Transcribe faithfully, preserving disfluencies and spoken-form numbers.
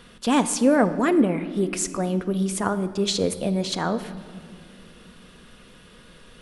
"Jess, you're a wonder," he exclaimed when he saw the dishes in the shelf.